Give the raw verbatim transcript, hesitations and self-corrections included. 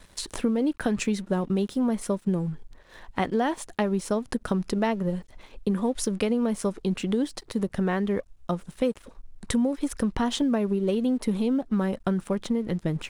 through many countries without making myself known. At last I resolved to come to Baghdad, in hopes of getting myself introduced to the commander of the faithful, to move his compassion by relating to him my unfortunate adventure.